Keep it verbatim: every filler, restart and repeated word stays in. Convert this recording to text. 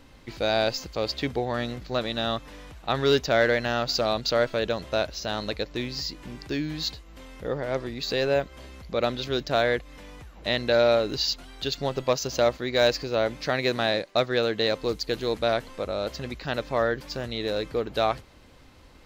too fast, if I was too boring, let me know. I'm really tired right now, so I'm sorry if I don't that sound like enthused, enthused or however you say that, but I'm just really tired. And uh, this just want to bust this out for you guys because I'm trying to get my every other day upload schedule back, but uh, it's gonna be kind of hard, so I need to go to doc